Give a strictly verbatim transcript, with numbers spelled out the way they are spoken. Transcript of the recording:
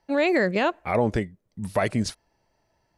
Rager, yep. I don't think Vikings